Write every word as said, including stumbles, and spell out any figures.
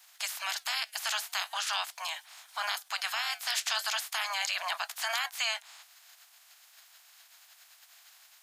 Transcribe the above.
Кількість смертей зросте у жовтні. Вона сподівається, що зростання рівня вакцинації